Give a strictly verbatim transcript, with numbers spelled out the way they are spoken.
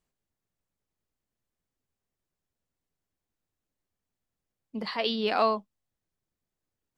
ده حقيقي اه.